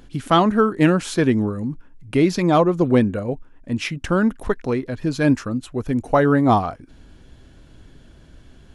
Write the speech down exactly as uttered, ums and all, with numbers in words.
He found her in her sitting room, gazing out of the window, and she turned quickly at his entrance with inquiring eyes.